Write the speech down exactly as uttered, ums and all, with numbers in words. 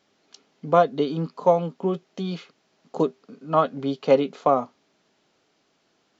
but the incongruity could not be carried far